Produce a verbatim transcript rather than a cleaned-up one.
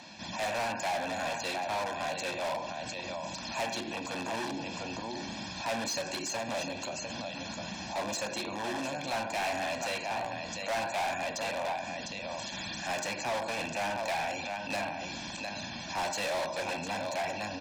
ให้ร่างกายมันหายใจเข้าหายใจออกหายใจออกให้จิตเป็นคนรู้เป็นคนรู้ให้มีสติสักหน่อยหนึ่งก่อนสักหน่อยหนึ่งก่อนพอมีสติรู้นะร่างกายหายใจเข้าร่างกายหายใจออกหายใจออกหายใจเข้าก็เห็นร่างกายนั่งนั่งหายใจออกก็เห็นร่างกายนั่ง